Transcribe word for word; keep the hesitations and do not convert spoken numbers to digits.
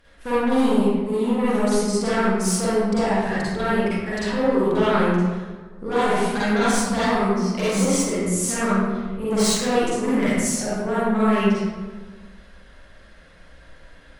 For me, the universe is dumb, so deaf and blank and wholly blind. Life I must bound, existence some, in the straight limits of one mind.